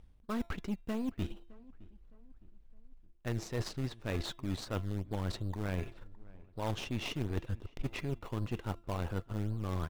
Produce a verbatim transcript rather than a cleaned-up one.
My pretty baby!" And Cecily's face grew suddenly white and grave, while she shivered at the picture conjured up by her own mind.